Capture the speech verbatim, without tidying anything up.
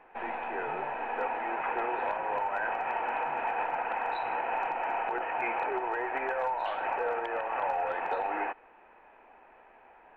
Whiskey two radio, Ontario, Norway, W.